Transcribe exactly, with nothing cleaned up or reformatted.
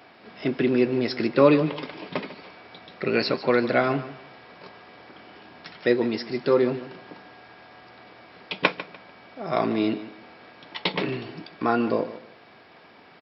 imprimir mi escritorio, regreso a CorelDRAW, pego mi escritorio, a mi, mando